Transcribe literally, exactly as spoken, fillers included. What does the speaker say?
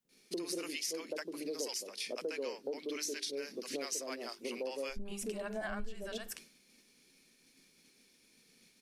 to uzdrowisko i tak powinno zostać. Dlatego bon turystyczny, dofinansowania rządowe. Miejski radny Andrzej Zarzecki.